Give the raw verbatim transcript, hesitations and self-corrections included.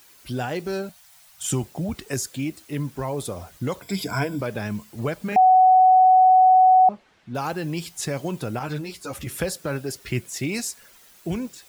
Bleibe so gut es geht im Browser. Log dich ein bei deinem Webmail. Lade nichts herunter. Lade nichts auf die Festplatte des P Cs und